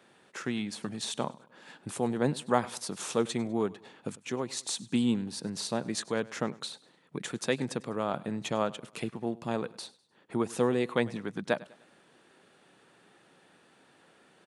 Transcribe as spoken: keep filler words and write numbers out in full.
trees from his stock, and formed immense rafts of floating wood, of joists, beams, and slightly squared trunks, which were taken to Para in charge of capable pilots, who were thoroughly acquainted with the depth